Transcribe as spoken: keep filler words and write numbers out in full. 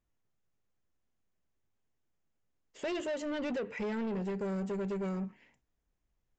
所以说现在就得培养你的这个这个这个